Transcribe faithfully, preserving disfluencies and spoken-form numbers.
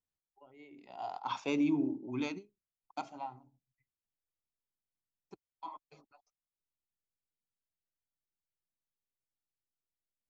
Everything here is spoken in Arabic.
هو ايه احفادي وولادي قفل عنه.